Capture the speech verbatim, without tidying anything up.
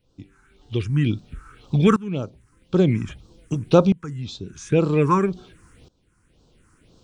dos mil, guardonat, premis, Octavi Pallissa, Serra d'Or,